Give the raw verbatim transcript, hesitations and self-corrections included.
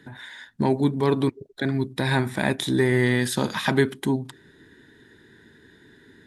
موجود برضو، كان متهم في قتل ص- حبيبته.